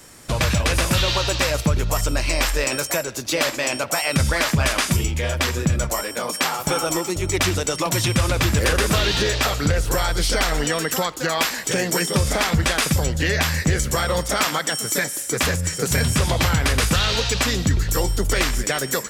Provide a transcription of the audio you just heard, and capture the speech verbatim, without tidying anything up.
In the middle of the dance floor, you're busting the handstand. Let's cut it to jam, man. The bat and the grand slam. We got music and the party don't stop. Feel the movement, you can choose it as long as you don't abuse it. Everybody get up, let's rise and shine. We on the clock, y'all. Can't waste no time. We got the phone, yeah. It's right on time. I got success, success, success on my mind. And the grind will continue. Go through phases. Gotta go,